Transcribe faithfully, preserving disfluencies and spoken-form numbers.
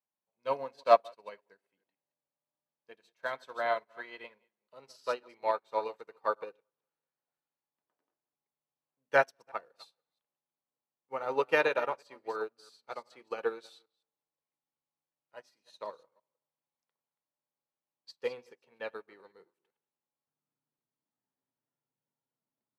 No one stops to wipe their feet. They just trounce around, creating unsightly marks all over the carpet. That's papyrus. When I look at it, I don't see words. I don't see letters. I see sorrow. Stains that can never be removed.